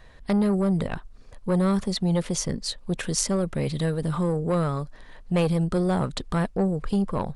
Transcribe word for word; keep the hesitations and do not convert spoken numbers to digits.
And no wonder, when Arthur's munificence, which was celebrated over the whole world, made him beloved by all people.